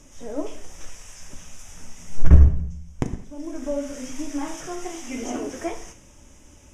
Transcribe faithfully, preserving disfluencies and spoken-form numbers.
Zo. Mijn moeder boven is niet mijn schuld, dat is jullie schuld, oké? Okay?